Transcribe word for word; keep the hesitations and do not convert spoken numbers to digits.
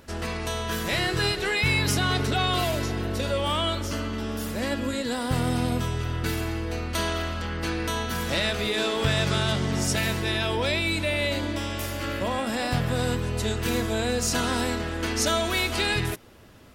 And the dreams are close to the ones that we love. Have you ever sat there waiting for heaven to give a sign so we could